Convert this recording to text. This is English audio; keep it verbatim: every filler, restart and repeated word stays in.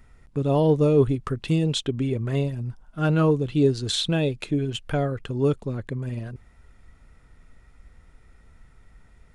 But although he pretends to be a man, I know that he is a snake who has power to look like a man.